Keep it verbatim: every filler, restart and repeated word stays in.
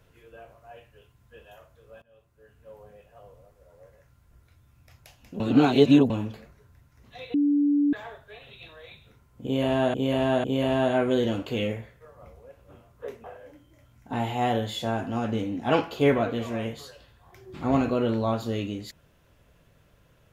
Do that one I just spit out because I know there's no way in hell I'm gonna win it. Well, if not, it's you win. Hey, our finishing race. Yeah, yeah, yeah. I really don't care. I had a shot. No, I didn't. I don't care about this race. I want to go to Las Vegas.